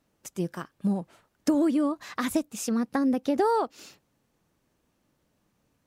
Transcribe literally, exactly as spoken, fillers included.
っていうかもう動揺焦ってしまったんだけど、